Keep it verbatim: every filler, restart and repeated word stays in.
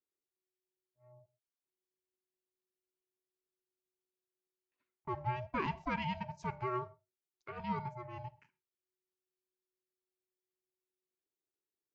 طب انت ايه الفريق اللي بتشجعه؟ اهلي ولا زمالك؟